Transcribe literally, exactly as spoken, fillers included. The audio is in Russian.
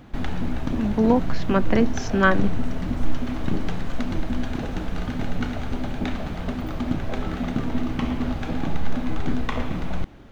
Блог смотреть с нами.